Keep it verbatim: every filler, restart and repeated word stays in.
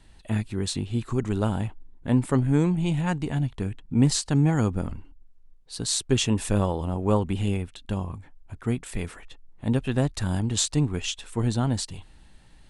accuracy he could rely, and from whom he had the anecdote, missed a marrowbone. Suspicion fell on a well-behaved dog, a great favorite, and up to that time distinguished for his honesty.